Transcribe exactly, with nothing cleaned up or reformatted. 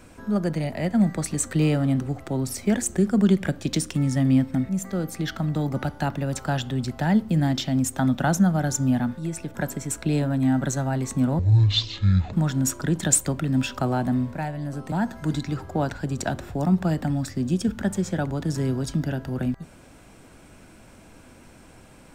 Благодаря этому после склеивания двух полусфер стыка будет практически незаметным. Не стоит слишком долго подтапливать каждую деталь, иначе они станут разного размера. Если в процессе склеивания образовались неровности, можно скрыть растопленным шоколадом. Правильно затылать будет легко отходить от форм, поэтому следите в процессе работы за его температурой.